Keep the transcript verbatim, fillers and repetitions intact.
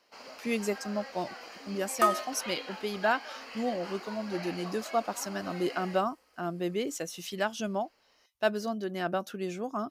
Plus exactement com combien c'est en France, mais aux Pays-Bas, nous, on recommande de donner deux fois par semaine un bé un bain à un bébé, ça suffit largement. Pas besoin de donner un bain tous les jours, hein.